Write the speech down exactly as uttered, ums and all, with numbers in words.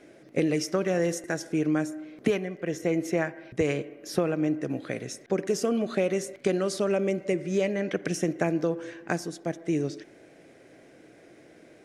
En la historia de estas firmas tienen presencia de solamente mujeres, porque son mujeres que no solamente vienen representando a sus partidos,